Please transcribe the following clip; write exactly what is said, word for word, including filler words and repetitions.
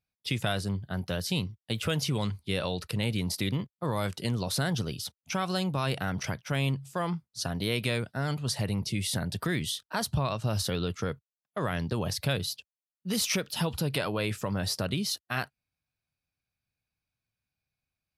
two thousand thirteen, a twenty-one-year-old Canadian student arrived in Los Angeles, traveling by Amtrak train from San Diego and was heading to Santa Cruz as part of her solo trip around the West Coast. This trip helped her get away from her studies at